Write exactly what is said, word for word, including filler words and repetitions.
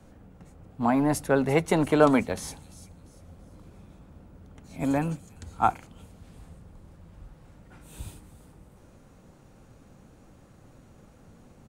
minus twelfth h in kilometers ln r.